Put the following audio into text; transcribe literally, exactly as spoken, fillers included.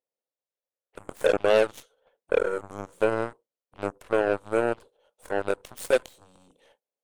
fromage, euh, le vin, le plan en viande, enfin on a tout ça qui,